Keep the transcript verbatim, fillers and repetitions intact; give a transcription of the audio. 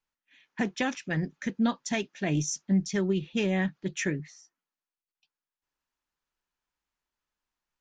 Her judgment could not take place until we hear the truth.